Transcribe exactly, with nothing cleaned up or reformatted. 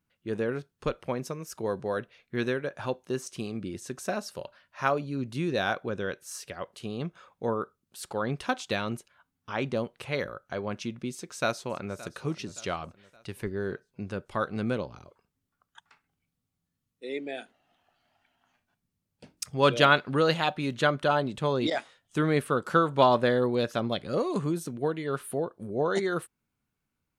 You're there to put points on the scoreboard. You're there to help this team be successful. How you do that, whether it's scout team or scoring touchdowns, I don't care. I want you to be successful, and that's the coach's job to figure the part in the middle out. Amen. Well, John, really happy you jumped on. You totally yeah. threw me for a curveball there with, I'm like, oh, who's the Warrior for Warrior